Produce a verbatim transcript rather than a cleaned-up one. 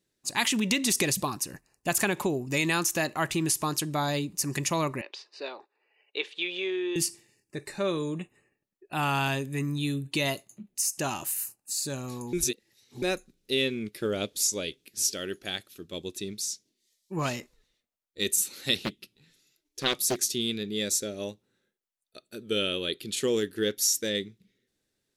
So actually, we did just get a sponsor. That's kind of cool. They announced that our team is sponsored by some controller grips. So if you use the code, uh, then you get stuff. So that in Corrupt's like starter pack for bubble teams. What? It's like top sixteen in E S L, the like controller grips thing,